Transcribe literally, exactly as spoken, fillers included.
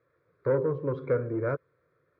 Todos los candidatos